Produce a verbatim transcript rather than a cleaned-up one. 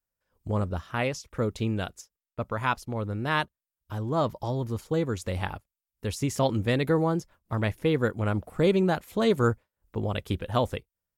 one of the highest protein nuts. But perhaps more than that, I love all of the flavors they have. Their sea salt and vinegar ones are my favorite when I'm craving that flavor but want to keep it healthy.